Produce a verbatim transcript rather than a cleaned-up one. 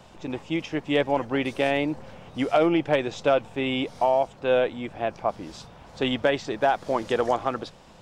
In the future, if you ever want to breed again, you only pay the stud fee after you've had puppies. So you basically at that point get a one hundred percent